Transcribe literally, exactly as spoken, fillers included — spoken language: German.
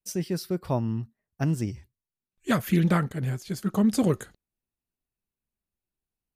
herzliches Willkommen an Sie. Ja, vielen Dank, ein herzliches Willkommen zurück.